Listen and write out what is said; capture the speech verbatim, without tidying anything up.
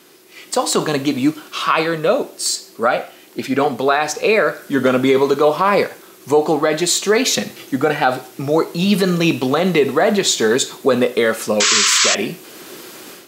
It's also going to give you higher notes, right? If you don't blast air, you're going to be able to go higher. Vocal registration, you're going to have more evenly blended registers when the airflow is steady.